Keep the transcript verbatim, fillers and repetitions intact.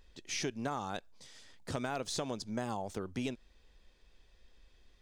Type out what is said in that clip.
should not come out of someone's mouth or be in